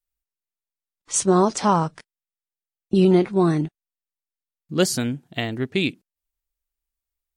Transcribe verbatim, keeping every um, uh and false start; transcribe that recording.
Small talk. Unit one. Listen and repeat.